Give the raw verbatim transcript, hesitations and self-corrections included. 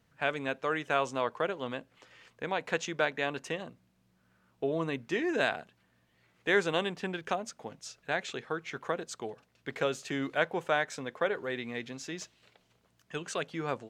having that thirty thousand dollars credit limit, they might cut you back down to ten. Well, when they do that, there's an unintended consequence. It actually hurts your credit score because to Equifax and the credit rating agencies, it looks like you have